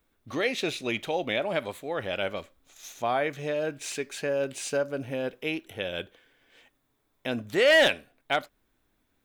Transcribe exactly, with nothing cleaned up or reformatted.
graciously told me, I don't have a four head, I have a five head, six head, seven head, eight head. And then, after